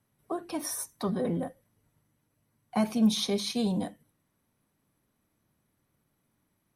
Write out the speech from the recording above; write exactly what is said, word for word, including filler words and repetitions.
Ur kkatet ṭṭbel a timeccacin.